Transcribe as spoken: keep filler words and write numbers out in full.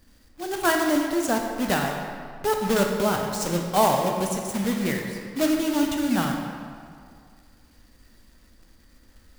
When the final minute is up, you die. But we're obliged to live all of the six hundred years, whether you want to or not.